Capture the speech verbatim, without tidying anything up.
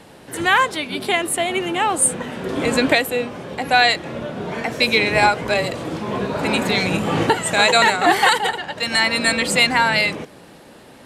It's magic. You can't say anything else. It was impressive. I thought I figured it out, but then he threw me, so I don't know. Then I didn't understand how it